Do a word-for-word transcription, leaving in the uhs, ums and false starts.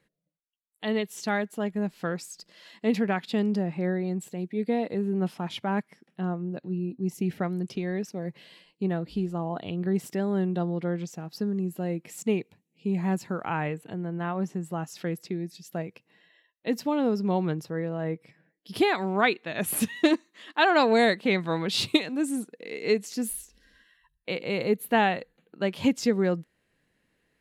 And it starts like the first introduction to Harry and Snape you get is in the flashback um, that we, we see from the Tears where, you know, he's all angry still and Dumbledore just stops him and he's like, Snape, he has her eyes. And then that was his last phrase too. It's just like, it's one of those moments where you're like, you can't write this. I don't know where it came from. But she, and this is, it's just, it, it's that like hits you real